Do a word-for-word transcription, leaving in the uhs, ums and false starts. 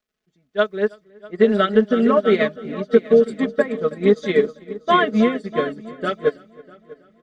Douglas is in London to lobby M Ps to force a debate on the issue. Five years ago, Mister Douglas